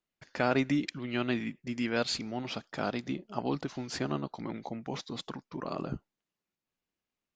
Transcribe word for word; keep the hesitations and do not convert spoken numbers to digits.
Saccaridi L'unione di diversi monosaccaridi a volte funzionano come un composto strutturale.